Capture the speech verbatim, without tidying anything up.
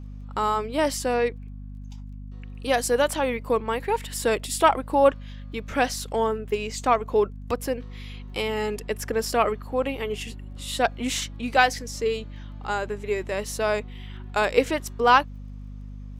Um, yeah, so yeah, so that's how you record Minecraft. So to start record, you press on the start record button, and it's gonna start recording, and you should sh you, sh you guys can see uh, the video there. So uh, if it's black,